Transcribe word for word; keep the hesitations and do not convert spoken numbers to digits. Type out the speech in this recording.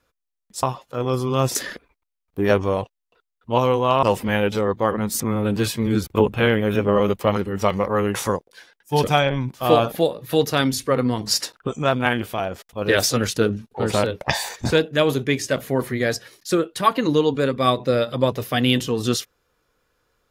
So that was us. We have a water law, self-managed our apartments, and in addition, we use build pairing. I have our other project we were talking about earlier for full-time. So, uh, full, full, full-time spread amongst. Not nine to five. But yes, understood. Understood. So that was a big step forward for you guys. So talking a little bit about the about the financials, just